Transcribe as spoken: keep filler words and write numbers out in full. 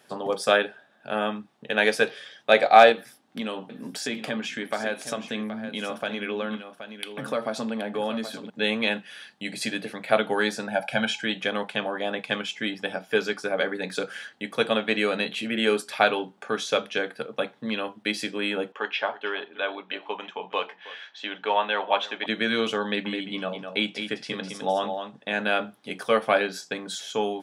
on the website. Um, and like I said, like I've, you know, say you chemistry, know, if I had something, if I had you know, something, if I needed to learn, you know, if I needed to learn, and clarify something, I go on this thing, and you can see the different categories, and they have chemistry, general chem, organic chemistry, they have physics, they have everything. So you click on a video, and each video is titled per subject, like, you know, basically like per chapter, it, that would be equivalent to a book. So you would go on there, watch the video. Videos are maybe, you know, eight to fifteen minutes long, and um, it clarifies things so